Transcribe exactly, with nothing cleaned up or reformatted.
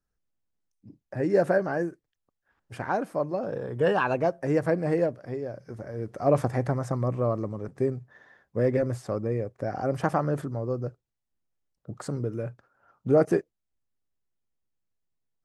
هي فاهم عايز. مش عارف والله، جاي على جد، هي فاهم، هي هي اتقرا فتحتها مثلا مره ولا مرتين، وهي جايه من السعوديه بتاع، انا مش عارف اعمل ايه في الموضوع ده، اقسم بالله. دلوقتي